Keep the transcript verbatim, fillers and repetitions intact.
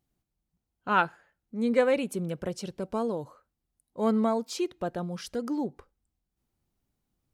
Ах, не говорите мне про чертополох. Он молчит, потому что глуп.